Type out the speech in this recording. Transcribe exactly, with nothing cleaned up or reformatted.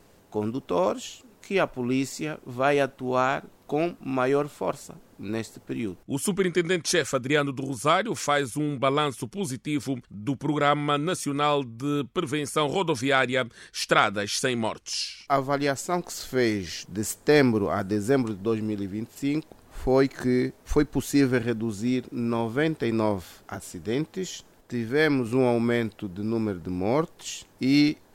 condutores que a polícia vai atuar com maior força neste período. O superintendente-chefe Adriano do Rosário faz um balanço positivo do Programa Nacional de Prevenção Rodoviária Estradas Sem Mortes. A avaliação que se fez de setembro a dezembro de dois mil e vinte e cinco foi que foi possível reduzir noventa e nove acidentes, tivemos um aumento de número de mortes e